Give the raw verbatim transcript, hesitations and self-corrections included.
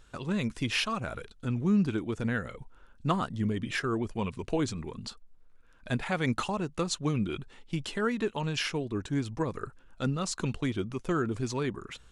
At length he shot at it, and wounded it with an arrow, not, you may be sure, with one of the poisoned ones. And having caught it thus wounded, he carried it on his shoulder to his brother, and thus completed the third of his labors.